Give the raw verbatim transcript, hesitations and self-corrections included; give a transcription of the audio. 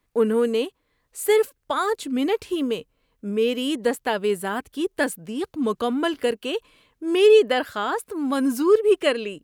انہوں نے صرف پانچ منٹ ہی میں میری دستاویزات کی تصدیق مکمل کر کے میری درخواست منظور بھی کر لی!